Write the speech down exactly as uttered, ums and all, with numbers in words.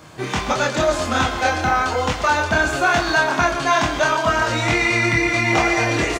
Mga Diyos, makatao, patas sa lahat ng gawain.